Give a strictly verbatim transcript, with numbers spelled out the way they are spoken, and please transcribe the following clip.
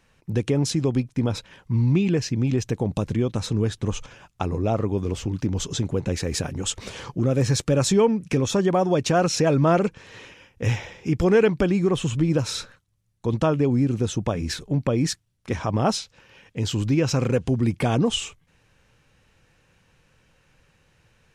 de que han sido víctimas miles y miles de compatriotas nuestros a lo largo de los últimos cincuenta y seis años. Una desesperación que los ha llevado a echarse al mar eh, y poner en peligro sus vidas con tal de huir de su país, un país que jamás, en sus días republicanos,